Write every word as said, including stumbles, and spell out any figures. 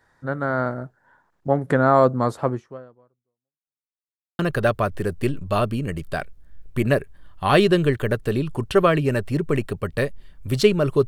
ان انا ممكن اقعد مع اصحابي شويه برضه. கதாபாத்திரத்தில் பாபி நடித்தார். பின்னர் ஆயுதங்கள் கடத்தலில் குற்றவாளி என தீர்ப்பளிக்கப்பட்ட விஜய் மல்ஹோத்